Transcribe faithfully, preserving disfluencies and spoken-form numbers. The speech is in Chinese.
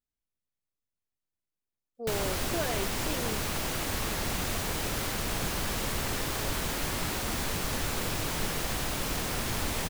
我最近